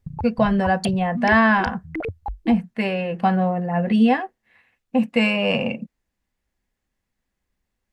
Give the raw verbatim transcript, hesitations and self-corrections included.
que cuando la piñata, este, cuando la abría, este,